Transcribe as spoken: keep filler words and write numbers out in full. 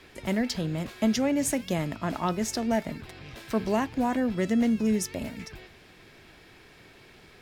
entertainment, and join us again on August eleventh for Blackwater Rhythm and Blues Band.